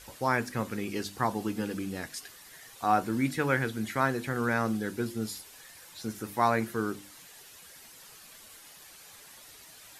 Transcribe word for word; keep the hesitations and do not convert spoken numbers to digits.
appliance company is probably going to be next. Uh, the retailer has been trying to turn around their business since the filing for